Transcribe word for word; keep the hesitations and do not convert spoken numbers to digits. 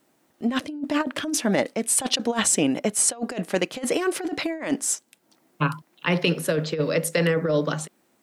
nothing bad comes from it. It's such a blessing. It's so good for the kids and for the parents. Yeah, I think so too. It's been a real blessing.